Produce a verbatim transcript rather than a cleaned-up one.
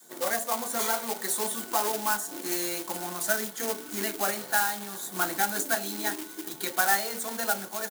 Ahora vamos a hablar lo que son sus palomas, que como nos ha dicho, tiene cuarenta años manejando esta línea y que para él son de las mejores